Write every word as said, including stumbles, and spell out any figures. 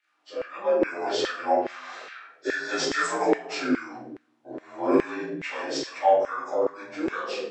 I realize, you know, it, it's difficult to really place the top critical.